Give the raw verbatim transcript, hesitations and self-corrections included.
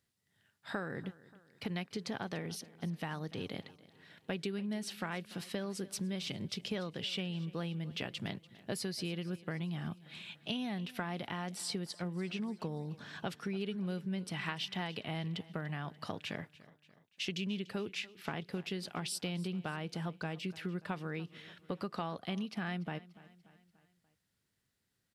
Heard, connected to others, and validated. By doing this, Fried fulfills its mission to kill the shame, blame, and judgment associated with burning out, and Fried adds to its original goal of creating a movement to hashtag end burnout culture. Should you need a coach, Fried coaches are standing by to help guide you through recovery. Book a call anytime by